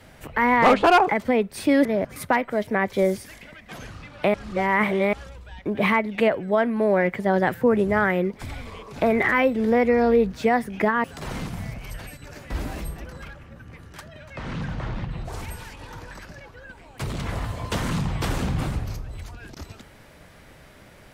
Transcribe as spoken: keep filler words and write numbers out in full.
I had, oh, shut up. I played two Spike Rush matches, and I had to get one more because I was at forty-nine, and I literally just got.